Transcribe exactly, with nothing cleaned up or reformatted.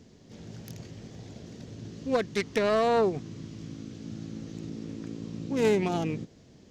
Wadidaw. Wih, man.